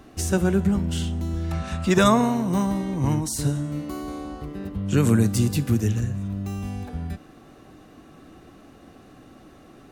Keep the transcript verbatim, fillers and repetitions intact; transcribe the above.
Sa voile blanche qui danse, je vous le dis du bout des lèvres.